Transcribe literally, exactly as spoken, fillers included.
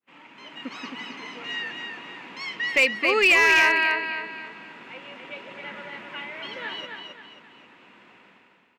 Say booyah!